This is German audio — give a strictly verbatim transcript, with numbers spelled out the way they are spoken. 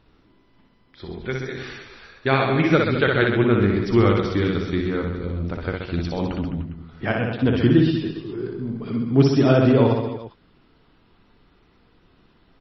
So, das, ja, wie gesagt, es wird ja kein Wunder, wenn ihr hier zuhört, dass wir, dass wir hier ähm, da kräftig ins Horn tun. Ja, natürlich muss die A R D auch